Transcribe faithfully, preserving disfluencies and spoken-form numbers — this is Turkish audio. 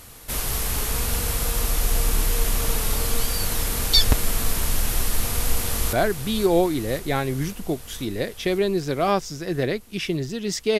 B O ile yani vücut kokusu ile çevrenizi rahatsız ederek işinizi riske